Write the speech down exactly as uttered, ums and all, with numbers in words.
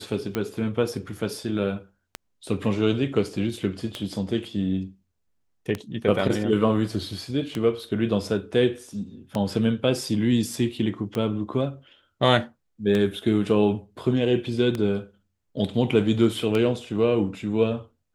enfin, c'est pas, c'était même pas, c'est plus facile euh, sur le plan juridique, quoi. C'était juste le petit, tu sentais qu'il Il va t'attendait presque, il rien. avait envie de se suicider, tu vois, parce que lui, dans sa tête, il- enfin, on sait même pas si lui, il sait qu'il est coupable ou quoi. Ouais. Mais parce que, genre, au premier épisode, euh, on te montre la vidéosurveillance, tu vois, où tu vois.